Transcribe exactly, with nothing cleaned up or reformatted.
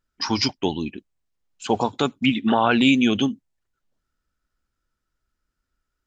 Çocuk doluydu. Sokakta bir mahalleye iniyordun.